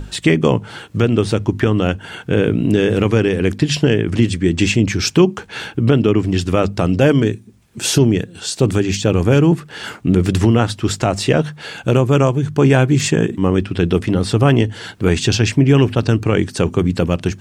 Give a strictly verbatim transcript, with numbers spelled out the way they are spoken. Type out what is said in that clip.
Będą zakupione rowery elektryczne w liczbie dziesięć sztuk. Będą również dwa tandemy. W sumie sto dwadzieścia rowerów w dwunastu stacjach rowerowych pojawi się. Mamy tutaj dofinansowanie dwadzieścia sześć milionów na ten projekt, całkowita wartość